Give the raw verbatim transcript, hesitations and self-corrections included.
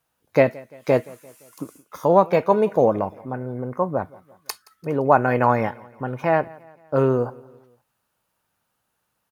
แก แก เขาว่าแกก็ไม่โกรธหรอก มัน มันก็แบบ ไม่รู้อะนอย ๆ อะ มันแค่ เออ